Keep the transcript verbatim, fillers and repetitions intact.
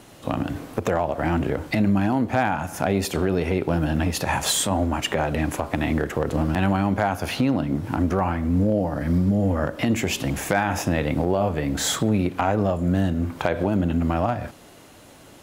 women, but they're all around you. And in my own path, I used to really hate women. I used to have so much goddamn fucking anger towards women. And in my own path of healing, I'm drawing more and more interesting, fascinating, loving, sweet, I love men type women into my life.